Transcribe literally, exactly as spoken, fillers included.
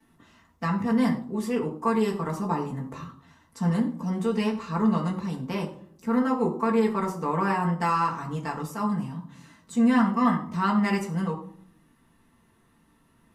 남편은 옷을 옷걸이에 걸어서 말리는 파, 저는 건조대에 바로 넣는 파인데 결혼하고 옷걸이에 걸어서 널어야 한다 아니다로 싸우네요. 중요한 건 다음날에 저는 옷